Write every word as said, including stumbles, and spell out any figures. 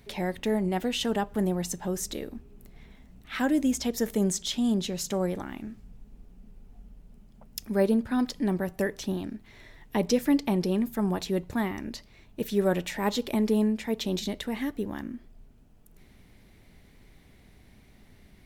character never showed up when they were supposed to? How do these types of things change your storyline? Writing prompt number thirteen. A different ending from what you had planned. If you wrote a tragic ending, try changing it to a happy one.